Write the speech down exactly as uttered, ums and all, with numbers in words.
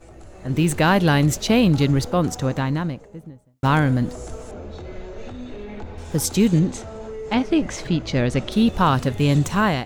And these guidelines change in response to a dynamic business environment. For students, ethics feature as a key part of the entire